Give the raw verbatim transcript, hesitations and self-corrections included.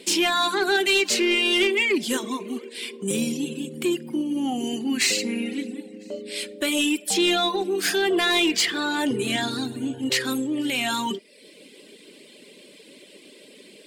家里只有你的故事，杯酒和奶茶酿成了